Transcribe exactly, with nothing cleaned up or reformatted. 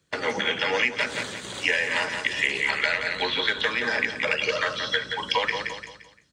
cuarenta bolitas y además que se mandaron recursos extraordinarios para ayudar a nuestros agricultores